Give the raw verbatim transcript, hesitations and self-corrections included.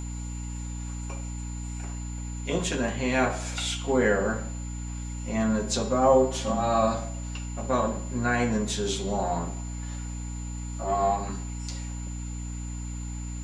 inch and a half square, and it's about uh, about nine inches long. Um,